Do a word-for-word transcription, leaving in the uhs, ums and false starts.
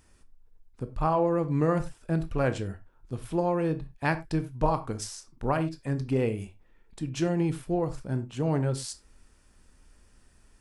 The power of mirth and pleasure, the florid, active Bacchus, bright and gay, to journey forth and join us